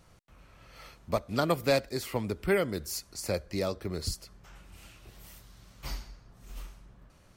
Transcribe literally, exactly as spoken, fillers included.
"But none of that is from the pyramids," said the alchemist.